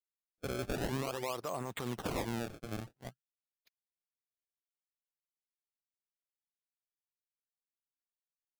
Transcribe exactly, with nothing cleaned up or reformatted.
Bunlar vardı, anatomik terimler.